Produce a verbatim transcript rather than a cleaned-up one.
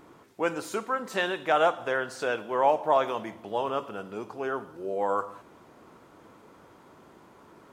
When the superintendent got up there and said, we're all probably going to be blown up in a nuclear war,